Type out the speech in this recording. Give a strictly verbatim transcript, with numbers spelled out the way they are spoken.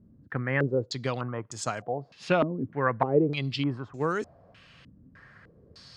commands us to go and make disciples. So if we're abiding in Jesus' word,